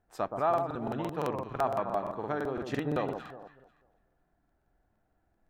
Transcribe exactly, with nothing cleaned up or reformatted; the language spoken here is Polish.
Zaprawny monitor prawa bankowego. Dzień dobry.